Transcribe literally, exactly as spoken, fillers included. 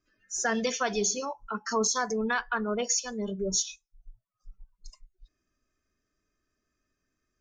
Sande falleció a causa de una anorexia nerviosa.